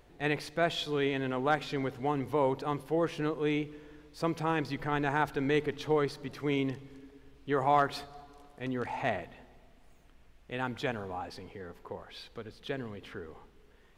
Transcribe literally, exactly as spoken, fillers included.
And especially in an election with one vote, unfortunately, sometimes you kind of have to make a choice between your heart and your head. And I'm generalizing here, of course, but it's generally true.